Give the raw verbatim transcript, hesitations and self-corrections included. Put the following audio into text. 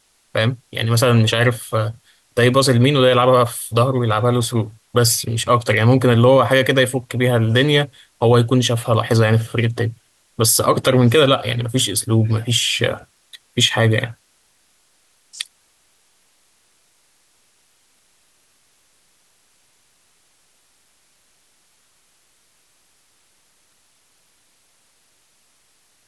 فاهم؟ يعني مثلا مش عارف آه، ده يباصي لمين وده يلعبها في ظهره ويلعبها له ثرو، بس مش اكتر. يعني ممكن اللي هو حاجه كده يفك بيها الدنيا، هو يكون شافها لاحظها يعني في الفريق التاني. بس اكتر من كده لا، يعني مفيش اسلوب، مفيش مفيش حاجه يعني.